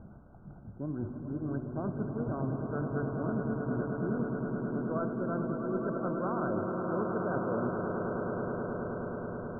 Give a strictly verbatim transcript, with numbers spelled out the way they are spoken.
Again, reading responsively on third verse one, verse two, and God said unto Jacob, Arise, go to Bethel,